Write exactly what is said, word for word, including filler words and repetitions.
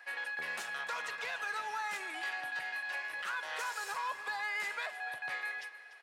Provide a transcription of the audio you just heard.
Don't you give it away. I'm coming home, baby.